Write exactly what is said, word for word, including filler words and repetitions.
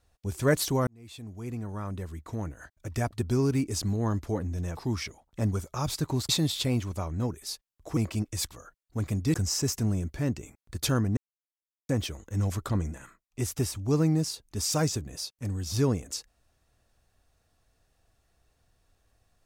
With threats to our nation waiting around every corner, adaptability is more important than ever. Crucial. And with obstacles, conditions change without notice. Thinking is clever. When conditions consistently impending, determination is essential in overcoming them. It's this willingness, decisiveness, and resilience